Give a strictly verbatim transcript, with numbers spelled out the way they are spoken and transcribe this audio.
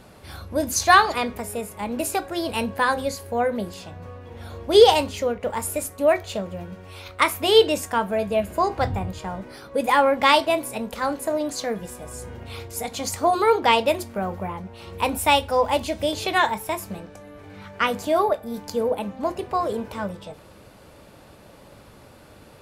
With strong emphasis on discipline and values formation, we ensure to assist your children as they discover their full potential with our guidance and counseling services, such as homeroom guidance program and psycho-educational assessment, I Q, E Q, and multiple intelligence.